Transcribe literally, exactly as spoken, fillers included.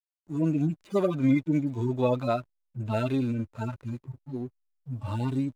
ಒಂದು ಮುಖ್ಯವಾದ ಮೀಟಿಂಗಿಗೆ ಹೋಗುವಾಗ ದಾರಿಯಲ್ಲಿ ನನ್ನ ಕಾರ್ ಕೈ ಕೊಟ್ಟು ಭಾರಿ